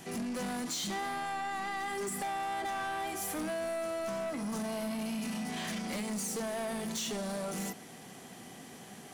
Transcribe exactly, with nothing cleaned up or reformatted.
The chance that I threw away in search of